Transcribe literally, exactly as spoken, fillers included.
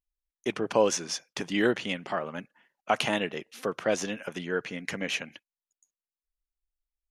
It proposes to the European Parliament a candidate for President of the European Commission.